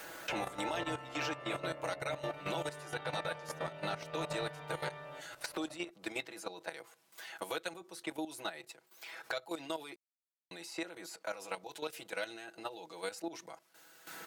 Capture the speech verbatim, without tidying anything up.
Вашему вниманию ежедневную программу «Новости законодательства» на «Что делать ТВ». В студии Дмитрий Золотарев. В этом выпуске вы узнаете, какой новый сервис разработала Федеральная налоговая служба,